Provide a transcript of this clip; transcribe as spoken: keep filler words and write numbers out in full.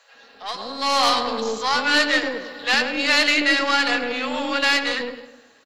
الله الصمد لم يلد ولم يولد